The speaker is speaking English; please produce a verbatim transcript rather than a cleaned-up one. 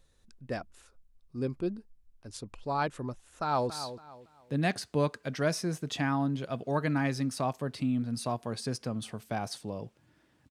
depth, limpid, and supplied from a thousand. The next book addresses the challenge of organizing software teams and software systems for fast flow.